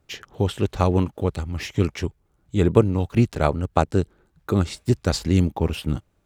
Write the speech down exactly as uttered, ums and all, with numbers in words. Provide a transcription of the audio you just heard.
حوصلہٕ تھاوُن کوٗتاہ مُشکل چھُ ییلہِ بہٕ نوکری تراونہٕ پتہٕ کٲنسہِ تہِ تسلیٖم کورُس نہٕ۔